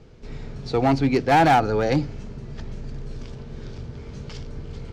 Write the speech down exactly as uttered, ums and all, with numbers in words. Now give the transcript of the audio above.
So once we get that out of the way,